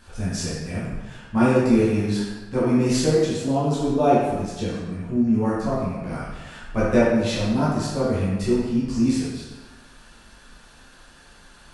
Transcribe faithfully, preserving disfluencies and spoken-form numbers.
Then said Neb, my idea is that we may search as long as we like for this gentleman whom you are talking about, but that we shall not discover him till he pleases.